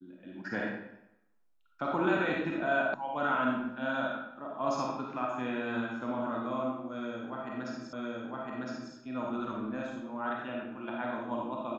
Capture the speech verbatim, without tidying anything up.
المشاهد. فكلها بقت تبقى عباره عن رقاصه بتطلع في في مهرجان، وواحد ماسك واحد ماسك سكينه وبيضرب الناس، وان هو عارف يعمل كل حاجه وهو البطل